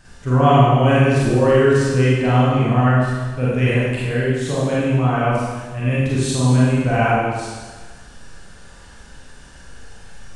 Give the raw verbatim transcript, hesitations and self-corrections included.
Drawn when his warriors laid down the arms that they had carried so many miles and into so many battles,